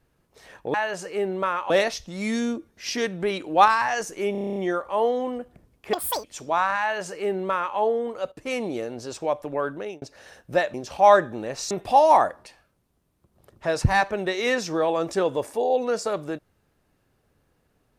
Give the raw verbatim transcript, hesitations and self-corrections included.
Wise in my lest you should be wise in your own conceits. Wise in my own opinions is what the word means. That means hardness in part has happened to Israel until the fullness of the